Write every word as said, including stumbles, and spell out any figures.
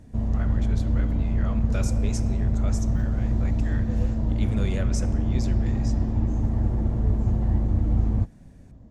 primary source of revenue. You're um, that's basically your customer, right? Like you're, even though you have a separate user base.